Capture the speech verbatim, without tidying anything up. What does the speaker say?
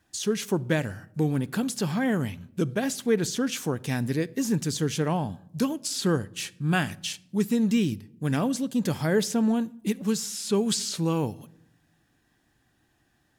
Search for better. But when it comes to hiring, the best way to search for a candidate isn't to search at all. Don't search, match with Indeed. When I was looking to hire someone, it was so slow.